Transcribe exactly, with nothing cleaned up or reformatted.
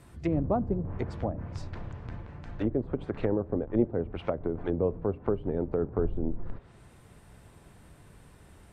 Dan Bunting explains. You can switch the camera from any player's perspective in both first person and third person.